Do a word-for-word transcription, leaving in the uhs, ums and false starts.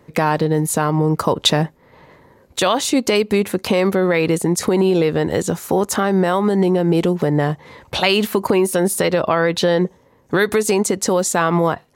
Garden and Samoan culture. Josh, who debuted for Canberra Raiders in twenty eleven, is a four-time Mal Meninga medal winner, played for Queensland State of Origin, represented Toa Samoa